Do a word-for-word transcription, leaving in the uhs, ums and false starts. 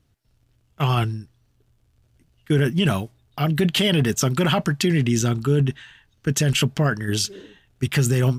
on good, you know, on good candidates, on good opportunities, on good potential partners, because they don't